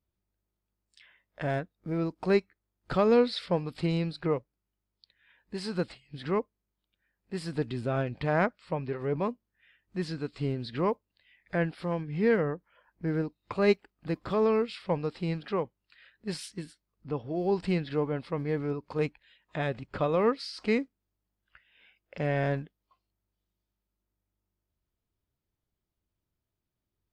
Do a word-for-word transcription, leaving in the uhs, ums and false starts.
and we will click colors from the themes group. This is the themes group. This is the design tab from the ribbon. This is the themes group, and from here we will click the colors from the themes group. This is the whole themes group, and from here we will click add the colors scheme, and